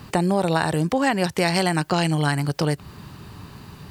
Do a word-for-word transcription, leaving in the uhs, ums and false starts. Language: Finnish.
Tämän Nuorella ry:n puheenjohtaja Helena Kainulainen, kun tulit